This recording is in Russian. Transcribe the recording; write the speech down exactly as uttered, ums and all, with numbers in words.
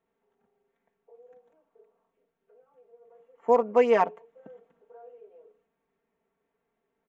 форт боярд.